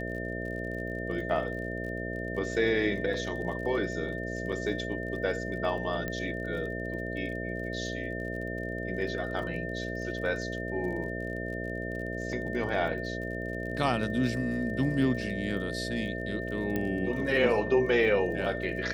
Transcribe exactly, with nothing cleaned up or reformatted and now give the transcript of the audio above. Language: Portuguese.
Obrigado. Você investe em alguma coisa? Se você, tipo, pudesse me dar uma dica do que investir imediatamente, se eu tivesse, tipo, cinco mil reais. Cara, dos, do meu dinheiro, assim, eu... eu Do eu- meu, do meu, É. aquele